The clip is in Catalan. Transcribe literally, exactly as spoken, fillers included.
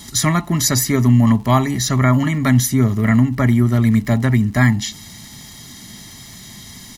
són la concessió d'un monopoli sobre una invenció durant un període limitat de vint anys.